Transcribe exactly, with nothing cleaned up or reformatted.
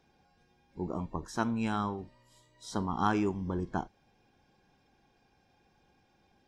ug ang pagsangyaw sa maayong balita.